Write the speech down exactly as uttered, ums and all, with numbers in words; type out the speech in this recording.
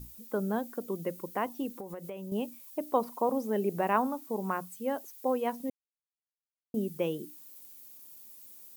тъна като депутати и поведение е по-скоро за либерална формация с по-ясни идеи.